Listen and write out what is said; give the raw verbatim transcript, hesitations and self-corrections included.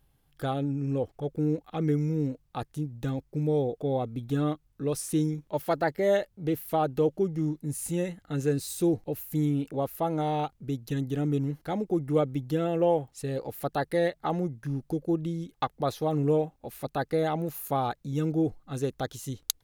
Kan lokokun amemu ati dan kumo ko abigyan lɔsen. Ɔfatakɛ be fa dɔ koju nsien anzɛ nso ɔfin wafaŋa be gyinagyina menu. Kamu koju abigyan lɔ sɛ ɔfatakɛ amu ju kokodi akpasua nu lɔ. Ɔfatakɛ amu fa iyango anzɛ takisi.